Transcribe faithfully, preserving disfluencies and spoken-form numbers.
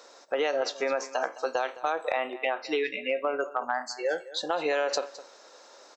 But yeah, that's pretty much that for that part, and you can actually even enable the commands here. So now here are some